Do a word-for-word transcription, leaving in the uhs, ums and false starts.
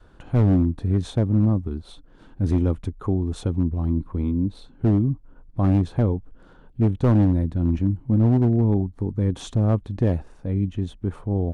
home to his seven mothers, as he loved to call the seven blind queens, who, by his help, lived on in their dungeon when all the world thought they had starved to death ages before.